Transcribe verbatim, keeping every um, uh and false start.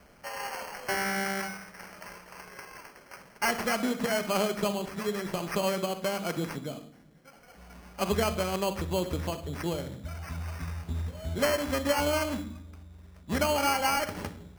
Actually, I do care if I hurt someone's feelings. I'm sorry about that. I just forgot. I forgot that I'm not supposed to fucking swear. Ladies and gentlemen, you know what I like?